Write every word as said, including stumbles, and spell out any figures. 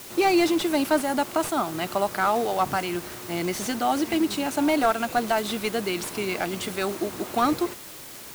E aí a gente vem fazer a adaptação, né? Colocar o, o aparelho é, nesses idosos e permitir essa melhora na qualidade de vida deles, que a gente vê o, o quanto